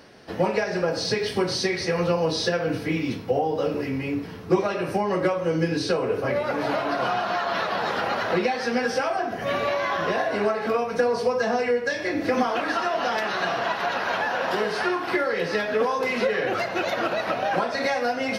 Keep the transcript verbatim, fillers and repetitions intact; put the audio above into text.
One guy's about six foot six, the other's almost seven feet. He's bald, ugly, mean. Look like the former governor of Minnesota, if I could use it. Are you guys from Minnesota? Yeah? You want to come up and tell us what the hell you were thinking? Come on, we're still dying to know. We're still curious after all these years. Once again, let me explain.